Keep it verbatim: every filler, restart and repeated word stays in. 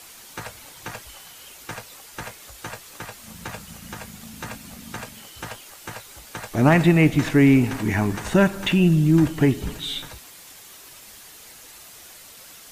By nineteen eighty-three, we held thirteen new patents.